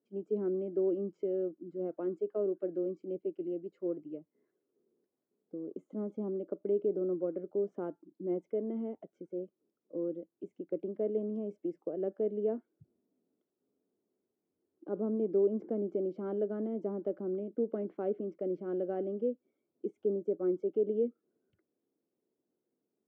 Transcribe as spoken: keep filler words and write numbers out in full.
नीचे हमने दो इंच जो है पांचे का और ऊपर दो इंच नेफे के लिए भी छोड़ दिया। तो इस तरह से हमने कपड़े के दोनों बॉर्डर को साथ मैच करना है अच्छे से और इसकी कटिंग कर लेनी है। इस पीस को अलग कर लिया। अब हमने दो इंच का नीचे निशान लगाना है, जहाँ तक हमने टू पॉइंट फाइव इंच का निशान लगा लेंगे इसके नीचे पांचे के लिए।